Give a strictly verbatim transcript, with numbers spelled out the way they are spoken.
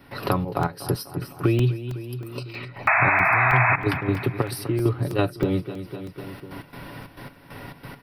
Stumble access is free. And now I'm just going to pursue, and that's going to